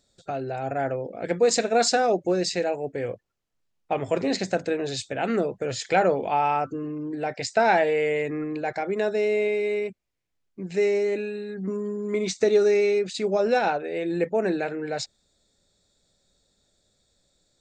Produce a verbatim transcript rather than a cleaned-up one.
Jalda, raro. Que puede ser grasa o puede ser algo peor. A lo mejor tienes que estar tres meses esperando, pero es claro, a mm, la que está en la cabina de del Ministerio de Igualdad, eh, le ponen las, las